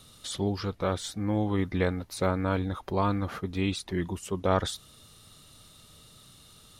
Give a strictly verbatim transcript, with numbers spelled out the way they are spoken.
служат основой для национальных планов и действий государств.